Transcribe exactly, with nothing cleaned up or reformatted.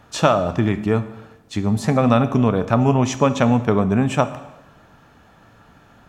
차 드릴게요. 지금 생각나는 그 노래 단문 오십 원 장문 백 원 드는 샵